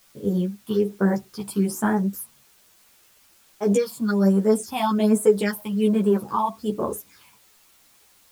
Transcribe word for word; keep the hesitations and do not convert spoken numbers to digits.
Eve gave birth to two sons. Additionally, this tale may suggest the unity of all peoples